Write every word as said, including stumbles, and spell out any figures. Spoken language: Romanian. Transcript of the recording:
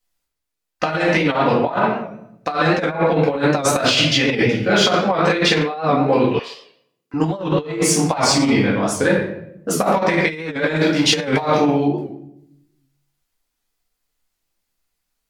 Talente e number one, talentele au componenta asta și genetică și acum trecem la numărul doi. Numărul doi sunt pasiunile noastre. Ăsta poate că e elementul din cele patru